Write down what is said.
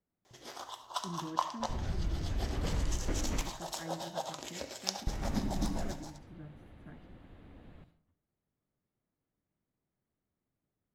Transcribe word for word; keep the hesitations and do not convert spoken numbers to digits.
In Deutschland ist das einfache Verkehrszeichen ein Verbindungszeichen.